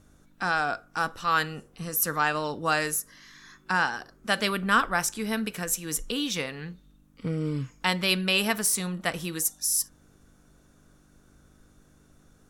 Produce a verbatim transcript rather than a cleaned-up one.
uh, upon his survival was uh, that they would not rescue him because he was Asian, mm. and they may have assumed that he was